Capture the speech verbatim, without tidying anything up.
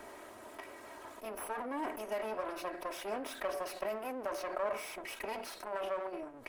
Informa i deriva les actuacions que es desprenguin dels acords subscrits en les reunions.